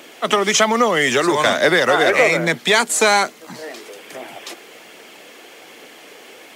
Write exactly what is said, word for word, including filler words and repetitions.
Ma te lo diciamo noi, Gianluca, è vero, è vero. È in piazza